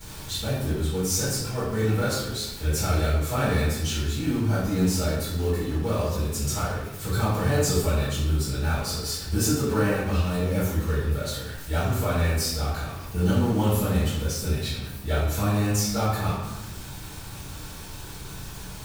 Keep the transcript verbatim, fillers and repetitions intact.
Perspective is what sets apart great investors, and it's how Yahoo Finance ensures you have the insight to look at your wealth in its entirety. For comprehensive financial news and analysis, visit the brand behind every great investor, yahoo finance dot com. The number one financial destination, yahoo finance dot com.